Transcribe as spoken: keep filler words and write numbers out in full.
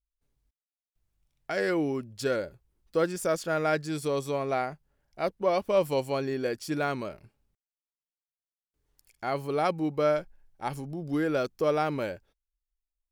eye wòdze tɔdzisasrã la dzi zɔzɔm la, ekpɔ eƒe vɔvɔli le tsi la me. Avu la bu be avu bubue le tɔ la me